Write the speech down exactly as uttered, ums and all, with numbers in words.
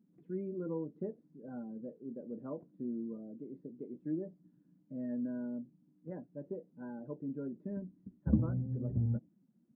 three little tips uh, that that would help to uh, get you get you through this. And uh, yeah, that's it. I uh, hope you enjoy the tune. Have fun. Good luck with the practice.